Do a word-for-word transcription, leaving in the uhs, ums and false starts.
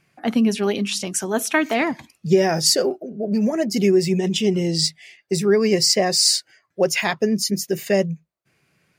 I think is really interesting. So let's start there. Yeah. So what we wanted to do, as you mentioned, is is really assess what's happened since the Fed